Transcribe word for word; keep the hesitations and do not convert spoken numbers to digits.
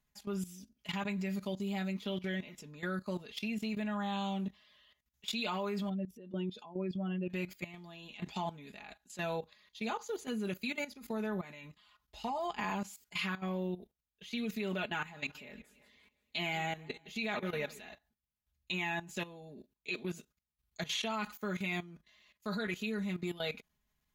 was having difficulty having children. It's a miracle that she's even around. She always wanted siblings, always wanted a big family, and Paul knew that. So she also says that a few days before their wedding, Paul asked how she would feel about not having kids, and she got really upset. And so it was a shock for him, for her to hear him be like,